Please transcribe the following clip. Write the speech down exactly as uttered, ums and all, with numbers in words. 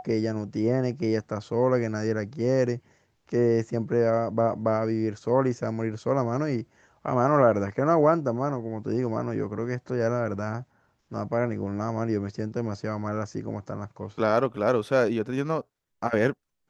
que ella no tiene, que ella está sola, que nadie la quiere, que siempre va, va- va a vivir sola y se va a morir sola, mano. Y, ah, mano, la verdad es que no aguanta, mano. Como te digo, mano, yo creo que esto ya la verdad no va para ningún lado, mano. Yo me siento demasiado mal así como están las cosas. Claro, claro, o sea, yo te entiendo, a ver.